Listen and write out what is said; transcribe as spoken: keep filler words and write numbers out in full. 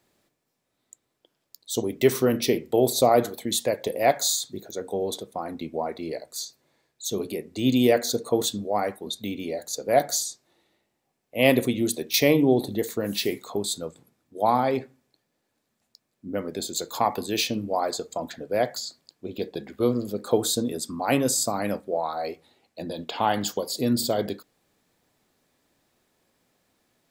So we differentiate both sides with respect to x because our goal is to find dy dx. So we get d dx of cosine y equals d dx of x. And if we use the chain rule to differentiate cosine of y, remember this is a composition, y is a function of x, we get the derivative of the cosine is minus sine of y and then times what's inside the